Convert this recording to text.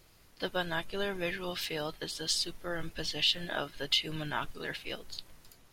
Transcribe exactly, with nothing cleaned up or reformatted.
The binocular visual field is the superimposition of the two monocular fields.